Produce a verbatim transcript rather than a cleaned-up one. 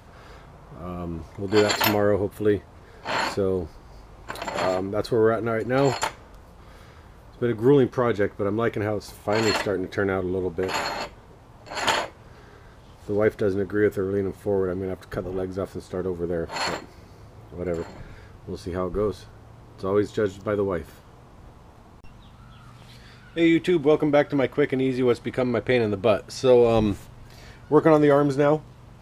Um, we'll do that tomorrow, hopefully. So um, that's where we're at right now. It's been a grueling project, but I'm liking how it's finally starting to turn out a little bit. If the wife doesn't agree with her leaning forward, I'm going to have to cut the legs off and start over there. But whatever. We'll see how it goes. It's always judged by the wife. Hey YouTube, welcome back to my quick and easy what's become my pain in the butt. So um, working on the arms now.